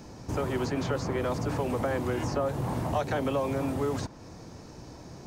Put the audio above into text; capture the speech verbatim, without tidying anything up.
Thought he was interesting enough to form a band with, so I came along and we all